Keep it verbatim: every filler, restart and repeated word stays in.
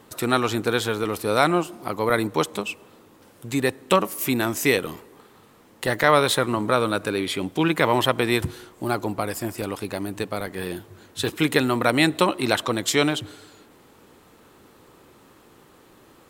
gestionar los intereses de los ciudadanos, a cobrar impuestos, director financiero, que acaba de ser nombrado en la televisión pública. Vamos a pedir una comparecencia, lógicamente, para que se explique el nombramiento y las conexiones